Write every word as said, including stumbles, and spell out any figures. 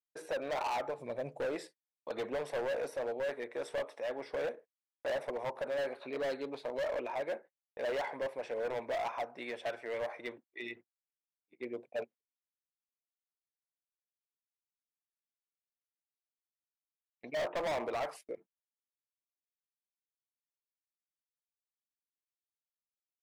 استنى اقعدهم في مكان كويس واجيب لهم سواق. اصلا بابايا كده كده سواق بتتعبوا شويه، فبفكر ان انا اخليه بقى اجيب له سواق ولا حاجه يريحهم بقى في مشاويرهم، بقى حد يجي مش عارف يروح يجيب ايه، يجيب له كلام. لا طبعا بالعكس.